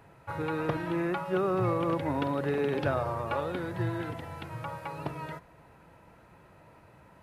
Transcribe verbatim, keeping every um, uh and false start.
जो मोरे लाज